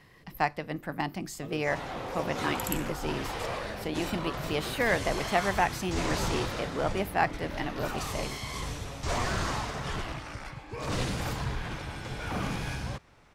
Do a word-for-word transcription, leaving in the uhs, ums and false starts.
effective in preventing severe COVID nineteen disease. So you can be, be assured that whichever vaccine you receive, it will be effective and it will be safe.